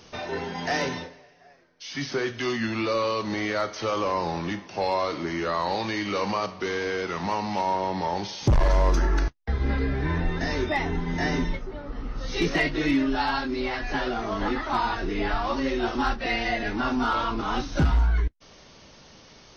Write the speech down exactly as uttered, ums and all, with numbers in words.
Hey. She say, do you love me? I tell her only partly. I only love my bed and my mom. I'm sorry. Hey, hey. She say, do you love me? I tell her only partly. I only love my bed and my mom. I'm sorry.